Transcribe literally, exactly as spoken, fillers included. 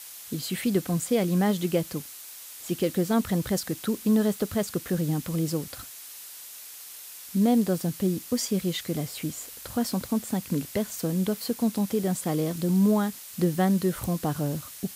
Il suffit de penser à l'image du gâteau. Si quelques-uns prennent presque tout, il ne reste presque plus rien pour les autres. Même dans un pays aussi riche que la Suisse, trois cent trente-cinq mille personnes doivent se contenter d'un salaire de moins de vingt-deux francs par heure, ou